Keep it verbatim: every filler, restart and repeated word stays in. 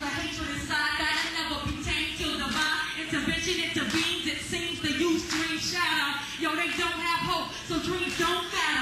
Hatred inside that can never be tamed till divine intervention intervenes. It seems they use dream shadow. Yo, they don't have hope, so dreams don't matter.